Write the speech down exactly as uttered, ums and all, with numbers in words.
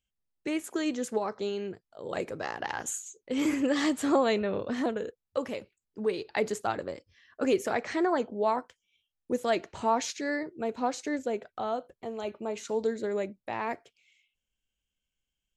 basically just walking like a badass. That's all I know how to. Okay, wait, I just thought of it. Okay, so I kind of like walk with like posture. My posture is like up and like my shoulders are like back.